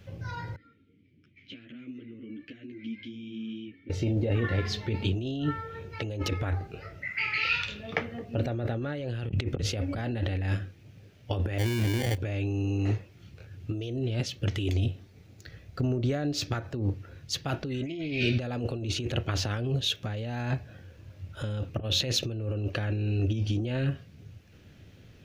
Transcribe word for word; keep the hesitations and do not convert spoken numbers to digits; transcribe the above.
Cara menurunkan gigi mesin jahit high speed ini dengan cepat. Pertama-tama yang harus dipersiapkan adalah obeng, obeng min ya seperti ini. Kemudian sepatu. Sepatu ini dalam kondisi terpasang supaya uh, proses menurunkan giginya